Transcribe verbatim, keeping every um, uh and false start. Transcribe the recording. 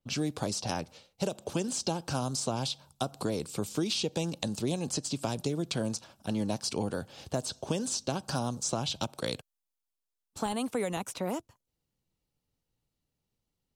luxury price tag. Hit up quince.com slash upgrade for free shipping and three sixty-five day returns on your next order. That's quince.com slash upgrade. Planning for your next trip?